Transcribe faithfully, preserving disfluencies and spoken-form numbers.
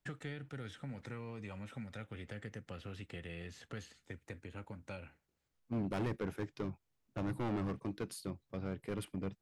mucho que ver, pero es como otro, digamos, como otra cosita que te pasó. Si querés, pues te, te empiezo a contar. Mm, Dale, perfecto. Dame como mejor contexto para saber qué responderte.